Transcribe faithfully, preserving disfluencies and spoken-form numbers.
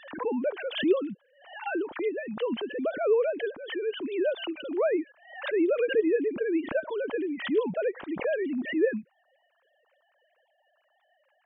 conversación a lo que era entonces embajadora de las Naciones Unidas, Susan Rice, se iba a referir en entrevista con la televisión para explicar el incidente.